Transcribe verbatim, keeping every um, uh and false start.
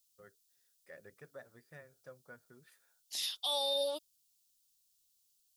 Rồi kẻ được kết bạn với Khang trong quá khứ. Ồ,